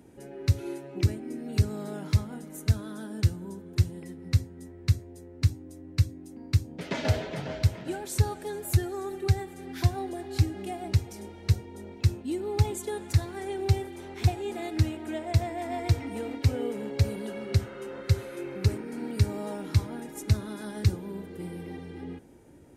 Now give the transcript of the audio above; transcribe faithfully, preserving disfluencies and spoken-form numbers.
When your heart's not open, you're so consumed with how much you get. You waste your time with hate and regret. You're broken when your heart's not open.